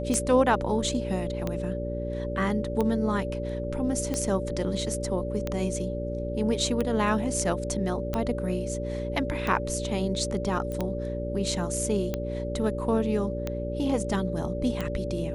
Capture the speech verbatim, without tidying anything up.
She stored up all she heard, however, and, woman-like, promised herself a delicious talk with Daisy, in which she would allow herself to melt by degrees, and perhaps change the doubtful "we shall see" to a cordial "he has done well, be happy, dear."